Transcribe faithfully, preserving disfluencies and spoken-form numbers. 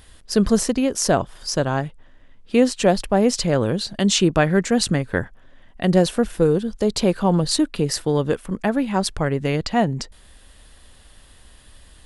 "Simplicity itself," said I. "He is dressed by his tailors, and she by her dressmaker. And as for food, they take home a suitcase full of it from every house party they attend."